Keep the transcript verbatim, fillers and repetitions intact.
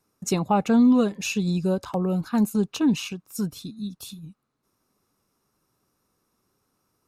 简化争论是一个讨论汉字正式字体议题。